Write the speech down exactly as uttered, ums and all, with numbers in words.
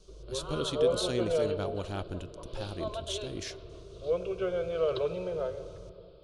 I suppose he didn't say anything about what happened at the Paddington station.